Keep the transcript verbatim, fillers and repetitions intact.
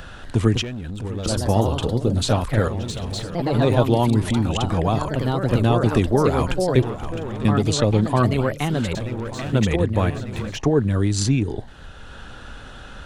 The Virginians were less volatile than the South Carolinians, and they had long refused to go out. But now that, but now that they were out, they were out into the Southern Army. And they were animated, animated by extraordinary zeal.